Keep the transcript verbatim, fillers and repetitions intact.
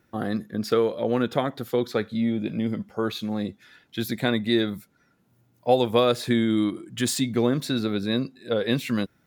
And so I want to talk to folks like you that knew him personally, just to kind of give all of us who just see glimpses of his in, uh, instrument,